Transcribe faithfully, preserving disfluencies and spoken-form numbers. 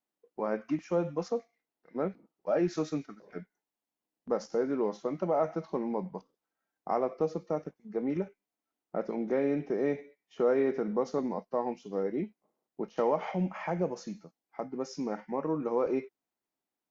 وهتجيب شوية بصل. تمام، وأي صوص أنت بتحبه. بس هي دي الوصفة. أنت بقى هتدخل المطبخ على الطاسة بتاعتك الجميلة، هتقوم جاي أنت إيه شوية البصل مقطعهم صغيرين، وتشوحهم حاجة بسيطة لحد بس ما يحمروا، اللي هو إيه